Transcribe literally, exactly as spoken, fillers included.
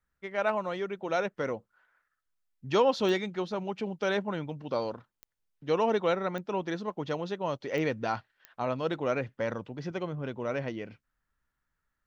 qué carajo no hay auriculares, pero yo soy alguien que usa mucho un teléfono y un computador. Yo los auriculares realmente los utilizo para escuchar música cuando estoy. Ay, verdad. Hablando de auriculares, perro. ¿Tú qué hiciste con mis auriculares ayer?